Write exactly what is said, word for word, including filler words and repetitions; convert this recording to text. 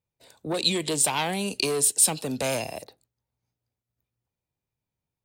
What you're desiring is something bad.